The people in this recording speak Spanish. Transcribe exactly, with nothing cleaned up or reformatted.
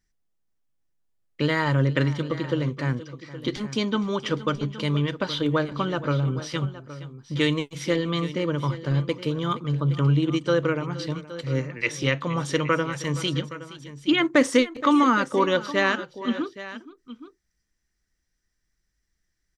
Claro, le perdiste un poquito el encanto. Yo te entiendo mucho porque a mí me pasó igual con la programación. Yo inicialmente, bueno, cuando estaba pequeño, me encontré un librito de programación que decía cómo hacer un programa sencillo y empecé como a curiosear. Ujú.